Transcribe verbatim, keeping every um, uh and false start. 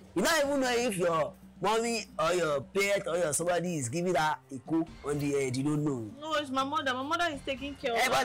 You don't even know if your mommy or your pet or your somebody is giving her a cook on the head. You don't know. No, it's my mother. My mother is taking care of hey, her.